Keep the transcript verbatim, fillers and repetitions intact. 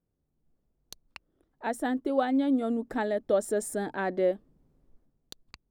Asantewoa nye nyɔnu kalẽtɔ sesẽ aɖe.